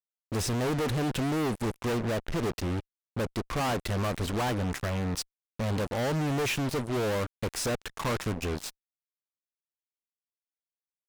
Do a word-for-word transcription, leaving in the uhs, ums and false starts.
This enabled him to move with great rapidity, but deprived him of his wagon trains and of all munitions of war except cartridges.